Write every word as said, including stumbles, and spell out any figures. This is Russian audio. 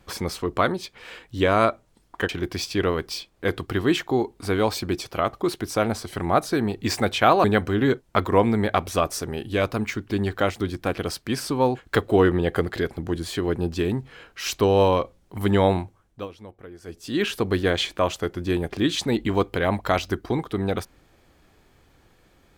на свою память, я, как начали тестировать эту привычку, завел себе тетрадку специально с аффирмациями, и сначала у меня были огромными абзацами. Я там чуть ли не каждую деталь расписывал, какой у меня конкретно будет сегодня день, что в нем должно произойти, чтобы я считал, что этот день отличный, и вот прям каждый пункт у меня рас...